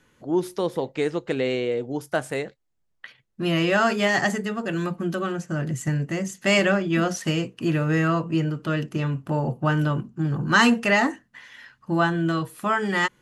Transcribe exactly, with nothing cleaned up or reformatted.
gustos o qué es lo que le gusta hacer? Mira, yo ya hace tiempo que no me junto con los adolescentes, pero yo sé y lo veo viendo todo el tiempo jugando uno Minecraft, jugando Fortnite.